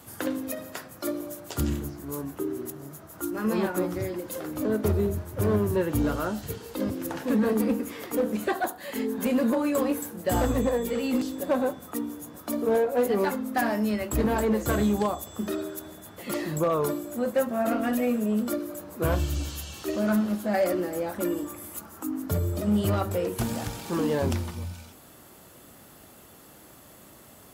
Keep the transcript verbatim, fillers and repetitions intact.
Mamaya ako yung girly ko. Ano to, di? Ano, narigla ka? Dinugo yung isda. Dreams ka. Sasaktan yun. Kinain na sariwa. Wow. Puta, parang ano yun eh. Ha? Parang masaya na, yaki mix. Iniwa pa isda. Ano yan?